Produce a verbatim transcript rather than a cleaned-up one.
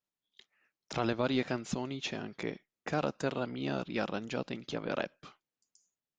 Tra le varie canzoni c'è anche "Cara terra mia" riarrangiata in chiave rap.